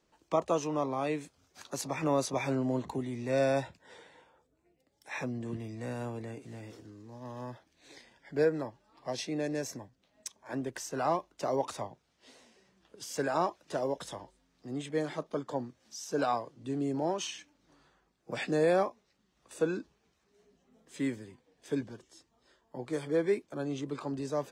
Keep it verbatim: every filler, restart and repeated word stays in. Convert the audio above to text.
بارطاجونا لايف. أصبحنا وأصبح الملك لله، الحمد لله ولا إله إلا الله. حبابنا عاشينا ناسنا، عندك السلعة تاع وقتها، السلعة تاع وقتها. مانيش باين نحط لكم السلعة دومي مونش وحنايا في الفيفري في البرد. اوكي حبابي، راني نجيب لكم دي زافير